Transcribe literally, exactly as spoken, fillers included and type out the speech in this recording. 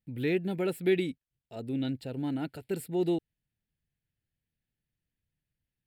ಬ್ಲೇಡ್ನ ಬಳಸ್ಬೇಡಿ. ಅದು ನನ್ ಚರ್ಮನ ಕತ್ತರಿಸ್ಬೋದು.